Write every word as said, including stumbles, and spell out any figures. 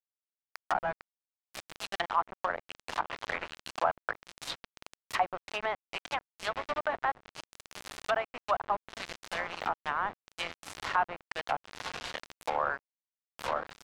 product, even onboarding on a great leverage type of payment. It can feel a little bit messy, but I think what helps to get clarity on that is having good documentation for your